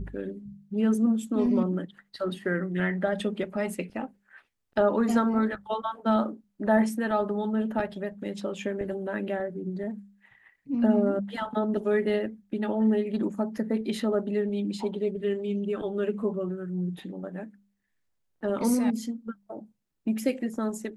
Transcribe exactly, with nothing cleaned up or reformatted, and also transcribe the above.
yapıyorum. Yazılım üstüne Hı hı. uzmanlığı çalışıyorum. Yani daha çok yapay zeka. Ee, o yüzden Evet. böyle bu alanda dersler aldım. Onları takip etmeye çalışıyorum elimden geldiğince. Hı Ee, hı. Bir yandan da böyle yine onunla ilgili ufak tefek iş alabilir miyim, işe girebilir miyim diye onları kovalıyorum rutin olarak. Ee, Onun Güzel. dışında yüksek lisans